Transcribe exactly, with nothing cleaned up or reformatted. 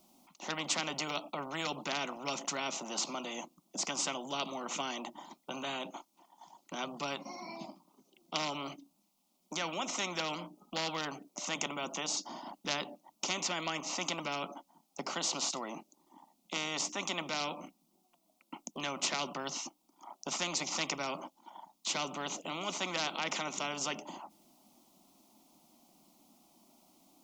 Heard me trying to do a, a real bad rough draft of this Monday. It's going to sound a lot more refined than that. Uh, but, um, yeah, one thing, though, while we're thinking about this, that came to my mind thinking about the Christmas story is thinking about, you know, childbirth, the things we think about childbirth. And one thing that I kind of thought was like,